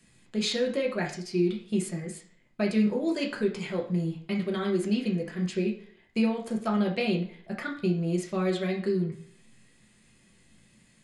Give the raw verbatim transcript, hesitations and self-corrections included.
They showed their gratitude, he says, by doing all they could to help me, and when I was leaving the country, the author Thana Bain accompanied me as far as Rangoon.